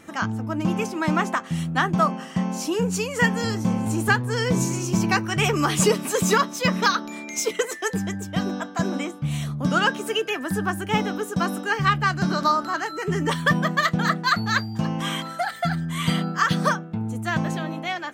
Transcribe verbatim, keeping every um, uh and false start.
がそこで見てしまいました。なんと新診察視察資格で魔術助手が手術中だったのです。驚きすぎてブスバスガイドブスバスガイドだだだだだだだ